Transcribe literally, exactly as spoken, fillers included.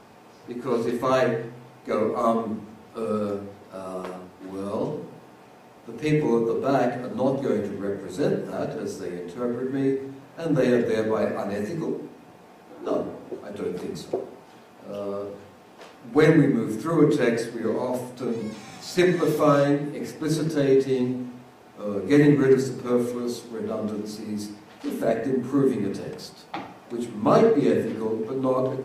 Because if I go, um, uh, uh, well, the people at the back are not going to represent that as they interpret me, and they are thereby unethical. No, I don't think so. Uh, when we move through a text, we are often simplifying, explicitating, uh, getting rid of superfluous redundancies, in fact improving a text, which might be ethical, but not